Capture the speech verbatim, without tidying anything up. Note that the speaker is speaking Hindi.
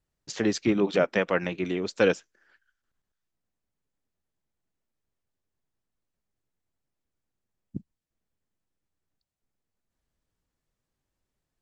स्टडीज के लोग जाते हैं पढ़ने के लिए उस तरह से।